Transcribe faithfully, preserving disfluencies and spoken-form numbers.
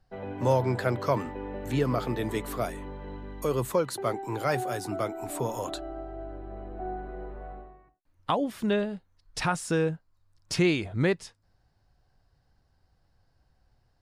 Morgen kann kommen. Wir machen den Weg frei. Eure Volksbanken, Raiffeisenbanken vor Ort. Auf eine Tasse Tee mit